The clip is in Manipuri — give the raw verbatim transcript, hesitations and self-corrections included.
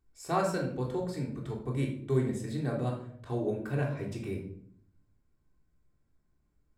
ꯁꯥ ꯁꯟ ꯄꯣꯠꯊꯣꯛꯁꯤꯡ ꯄꯨꯊꯣꯛꯄꯒꯤ ꯇꯣꯏꯅ ꯁꯤꯖꯤꯟꯅꯕ ꯊꯧꯑꯣꯡ ꯈꯔ ꯍꯥꯏꯖꯒꯦ꯫